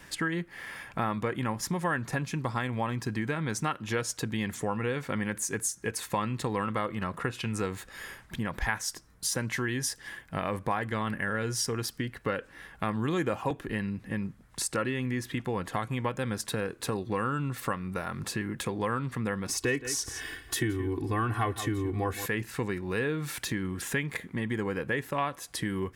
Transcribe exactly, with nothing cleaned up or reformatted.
history. Um, but, you know, some of our intention behind wanting to do them is not just to be informative. I mean, it's it's it's fun to learn about, you know, Christians of, you know, past centuries, uh, of bygone eras, so to speak. But um, really the hope in in studying these people and talking about them is to to learn from them, to to learn from their mistakes, to learn how to more faithfully live, to think maybe the way that they thought, to